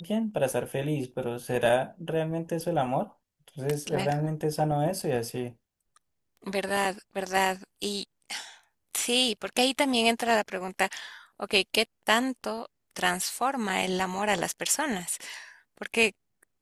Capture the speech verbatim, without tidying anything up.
bien para estar feliz, pero ¿será realmente eso el amor? Entonces, ¿es Claro, realmente sano eso? Y así. verdad, verdad. Y sí, porque ahí también entra la pregunta, ok, ¿qué tanto transforma el amor a las personas? Porque